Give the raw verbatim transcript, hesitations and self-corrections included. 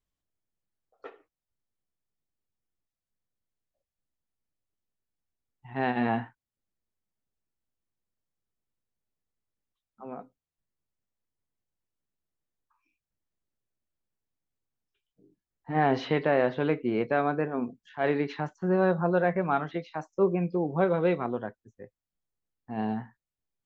হ্যাঁ, আমার হ্যাঁ সেটাই আসলে কি এটা আমাদের উম শারীরিক স্বাস্থ্য যেভাবে ভালো রাখে মানসিক স্বাস্থ্যও কিন্তু উভয় ভাবেই ভালো রাখতেছে। হ্যাঁ